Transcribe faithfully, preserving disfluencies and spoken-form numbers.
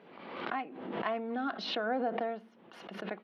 I, I'm not sure that there's specific